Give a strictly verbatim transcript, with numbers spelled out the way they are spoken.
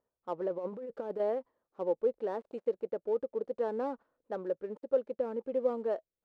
அவளை வம்பிழுக்காத. அவ போய் கிளாஸ் டீச்சர் கிட்ட போட்டு குடுத்துட்டான்னா நம்மள பிரின்சிபல் கிட்ட அனுப்பிடுவாங்க.